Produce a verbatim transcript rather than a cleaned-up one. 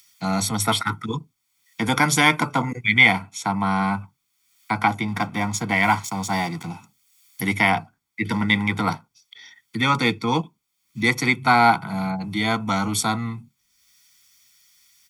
Eee, semester satu, itu kan saya ketemu ini ya, sama kakak tingkat yang sedaerah sama saya gitu loh. Jadi kayak ditemenin gitulah. Jadi waktu itu dia cerita, eee, dia barusan